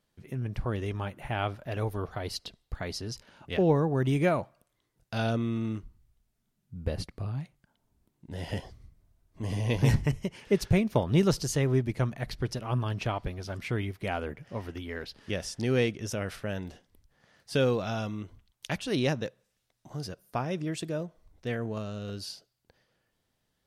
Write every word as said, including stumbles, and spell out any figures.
inventory they might have at overpriced prices? Yeah. Or where do you go? Um, Best Buy? It's painful. Needless to say, we've become experts at online shopping, as I'm sure you've gathered over the years. Yes, Newegg is our friend. So, um, actually, yeah, that, what was it, five years ago, there was